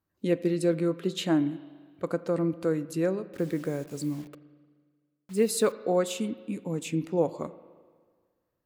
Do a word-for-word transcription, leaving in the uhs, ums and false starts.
Я передергиваю плечами, по которым то и дело пробегает озноб. Здесь все очень и очень плохо.